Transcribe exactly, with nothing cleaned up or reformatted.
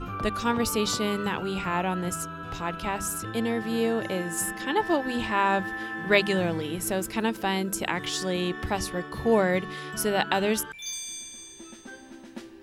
The conversation that we had on this podcast interview is kind of what we have regularly. So it's kind of fun to actually press record so that others